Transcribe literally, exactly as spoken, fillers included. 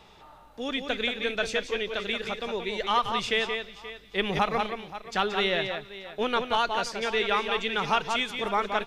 पूरी तकरीर के अंदर शेर कोई तकरीर खत्म हो गई। आखिरी शेर ए मुहर्रम चल रही है, उन्हें पाक हस्तियां दे याम में जिन्हें हर चीज कुर्बान कर